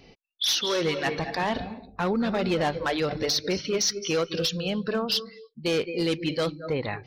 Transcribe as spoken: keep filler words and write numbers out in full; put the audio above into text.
Suelen atacar a una variedad mayor de especies que otros miembros de Lepidoptera.